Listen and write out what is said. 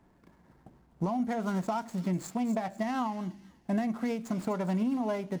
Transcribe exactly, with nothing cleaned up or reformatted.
Lone pairs on this oxygen swing back down and then create some sort of an enolate that